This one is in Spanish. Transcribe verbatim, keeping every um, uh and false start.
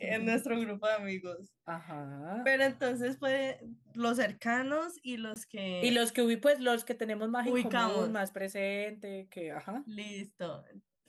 en nuestro grupo de amigos. Ajá. Pero entonces, pues, los cercanos y los que... Y los que, ubi- pues, los que tenemos más en ubicamos. común, más presente, que, ajá. Listo.